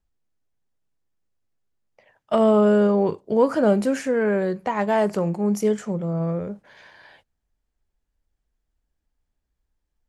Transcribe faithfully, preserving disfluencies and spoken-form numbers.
呃，我我可能就是大概总共接触了